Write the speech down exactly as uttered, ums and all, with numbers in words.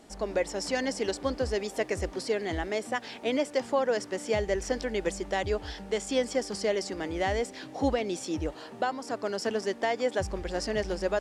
Conversaciones y los puntos de vista que se pusieron en la mesa en este foro especial del Centro Universitario de Ciencias Sociales y Humanidades, Juvenicidio. Vamos a conocer los detalles, las conversaciones, los debates.